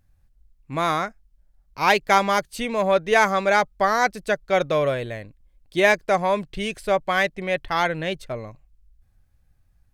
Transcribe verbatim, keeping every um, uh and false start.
माँ, आइ कामाक्षी महोदया हमरा पाँच चक्कर दौड़ौलनि किएक तँ हम ठीकसँ पाँतिमे ठाढ़ नहि छलहुँ।